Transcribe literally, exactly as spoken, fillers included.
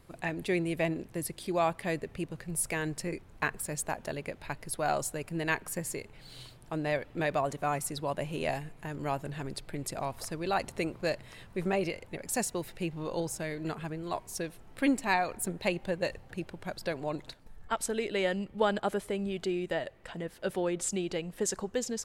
Um, during the event, there's a Q R code that people can scan to access that delegate pack as well, so they can then access it on their mobile devices while they're here, um, rather than having to print it off. So we like to think that we've made it, you know, accessible for people, but also not having lots of printouts and paper that people perhaps don't want. Absolutely, and one other thing you do that kind of avoids needing physical business